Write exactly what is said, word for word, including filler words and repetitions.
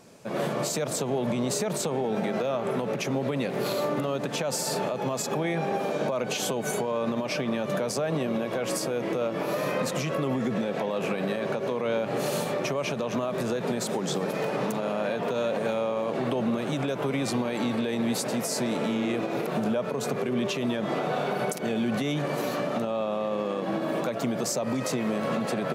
Сердце Волги не сердце Волги, да, но почему бы нет. Но это час от Москвы, пара часов на машине от Казани. Мне кажется, это исключительно выгодное положение, которое Чувашия должна обязательно использовать. Это удобно и для туризма, и для инвестиций, и для просто привлечения людей какими-то событиями на территории.